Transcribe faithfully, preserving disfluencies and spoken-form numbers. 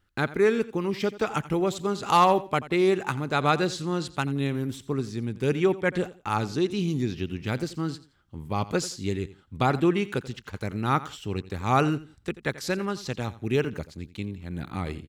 April کنۄہ شیتھ تہٕ اٹھووُہَس منٛز آو پٹیل احمد آبادس منٛز پننہِ میونسپل ذمہٕ دٲریو پٮ۪ٹھٕ آزٲدی ہٕنٛدِس جدوجہدس منٛز واپس ییٚلہِ باردولی قحطٕچ خطرناک صورتحال تہٕ ٹیکسن منٛز سٮ۪ٹھاہ ہُرٮ۪ر گژھنہٕ کِنۍ ہٮ۪نہٕ آیہِ۔